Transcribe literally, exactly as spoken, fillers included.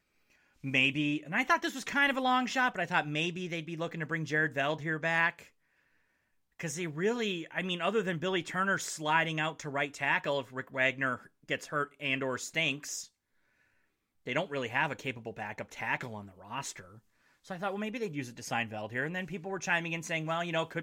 maybe, and I thought this was kind of a long shot, but I thought maybe they'd be looking to bring Jared Veldheer back. Because they really, I mean, other than Billy Turner sliding out to right tackle if Rick Wagner gets hurt and or stinks, they don't really have a capable backup tackle on the roster. So I thought, well, maybe they'd use it to sign Veldheer. And then people were chiming in saying, well, you know, could